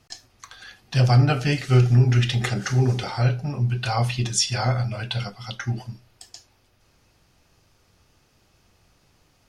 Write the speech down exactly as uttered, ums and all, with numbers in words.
Der Wanderweg wird nun durch den Kanton unterhalten und bedarf jedes Jahr erneuter Reparaturen.